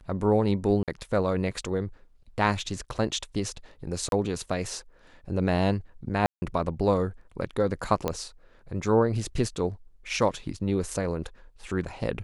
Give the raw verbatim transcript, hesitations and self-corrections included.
A brawny, bull-necked fellow next to him dashed his clenched fist in the soldier's face, and the man, maddened by the blow, let go the cutlass, and drawing his pistol, shot his new assailant through the head.